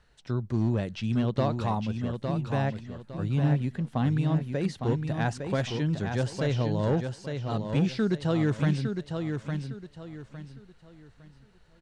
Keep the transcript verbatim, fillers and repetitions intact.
boo at gmail dot com with your feedback, or you know, you can find me on Facebook to ask questions or just say hello. Be sure to tell your friends. Be sure to tell your friends.